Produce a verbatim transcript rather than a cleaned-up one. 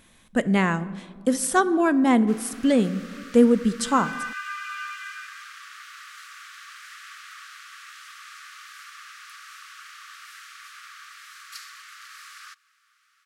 But now, if some more men would spling, they would be taught.